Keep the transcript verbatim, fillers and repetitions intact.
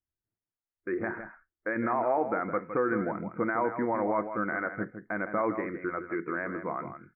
Yeah. And not all of them, but certain ones. So now if you want to watch certain N F L games, you're going to have to do it through Amazon.